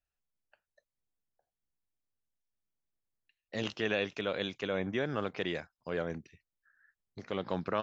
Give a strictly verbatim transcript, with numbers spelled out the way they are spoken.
El que, el que lo, el que lo vendió no lo quería, obviamente. El que lo compró